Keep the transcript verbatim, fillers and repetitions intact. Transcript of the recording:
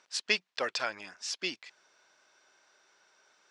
Speak, D'Artagnan, speak.